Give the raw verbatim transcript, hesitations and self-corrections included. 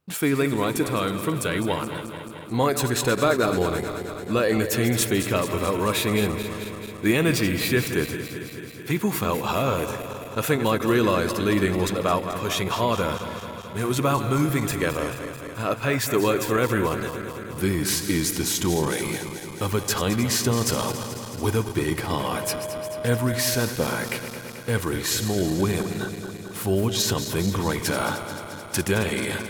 Feeling right at home from day one. Mike took a step back that morning, letting the team speak up without rushing in. The energy shifted. People felt heard. I think Mike realized leading wasn't about pushing harder. It was about moving together at a pace that worked for everyone. This is the story of a tiny startup with a big heart. Every setback, every small win, forged something greater. Today,